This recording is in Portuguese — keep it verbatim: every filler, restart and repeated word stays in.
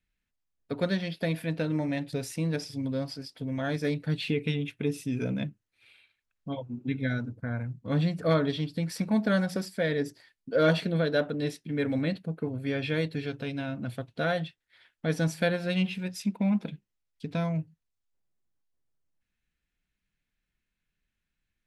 Quando a gente está enfrentando momentos assim, dessas mudanças e tudo mais, é a empatia que a gente precisa, né? Ó, obrigado, cara. A gente, olha, a gente tem que se encontrar nessas férias. Eu acho que não vai dar pra, nesse primeiro momento, porque eu vou viajar e tu já tá aí na, na faculdade. Mas nas férias a gente vê- se encontra. Que tal?